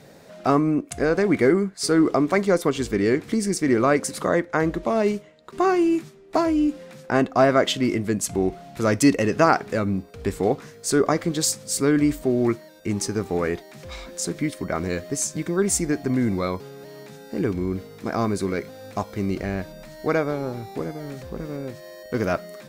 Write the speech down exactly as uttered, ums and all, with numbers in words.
Um, uh, there we go. So, um, thank you guys for watching this video. Please give this video a like, subscribe, and goodbye. Goodbye. Bye. And I have actually invincible, because I did edit that, um, before. So I can just slowly fall into the void. It's so beautiful down here. This, you can really see the, the moon well. Hello, moon. My arm is all, like, up in the air. Whatever, whatever, whatever. Look at that.